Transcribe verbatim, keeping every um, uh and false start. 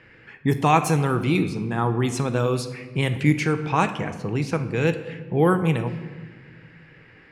your thoughts and the reviews, and I'll read some of those in future podcasts. So leave something good, or, you know,